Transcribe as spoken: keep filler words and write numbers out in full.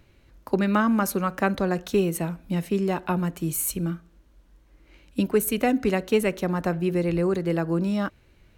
Come mamma sono accanto alla Chiesa, mia figlia amatissima. In questi tempi la Chiesa è chiamata a vivere le ore dell'agonia